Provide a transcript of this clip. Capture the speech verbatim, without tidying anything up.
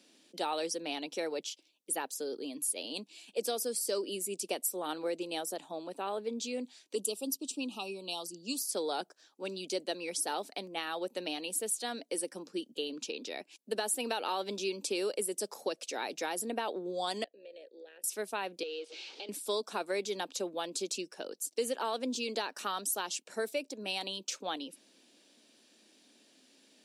dollars a manicure, which is absolutely insane. It's also so easy to get salon-worthy nails at home with Olive and June. The difference between how your nails used to look when you did them yourself and now with the Mani system is a complete game changer. The best thing about Olive and June too is it's a quick dry. Dries in about one minute, lasts for five days, and full coverage in up to one to two coats. Visit olive and june dot com slash perfect mani twenty.